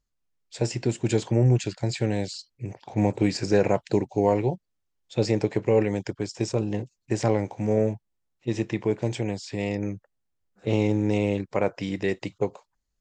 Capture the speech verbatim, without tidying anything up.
O sea, si tú escuchas como muchas canciones, mm, como tú dices, de rap turco o algo, o sea, siento que probablemente pues te salen, te salgan como ese tipo de canciones en, en el para ti de TikTok.